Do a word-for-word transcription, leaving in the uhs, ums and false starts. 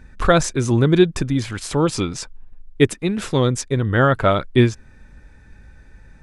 press is limited to these resources, its influence in America is